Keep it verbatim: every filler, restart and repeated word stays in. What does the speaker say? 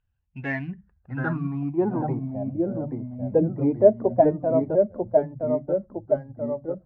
Then in the medial rotation, the greater trochanter of the trochanter of the trochanter of the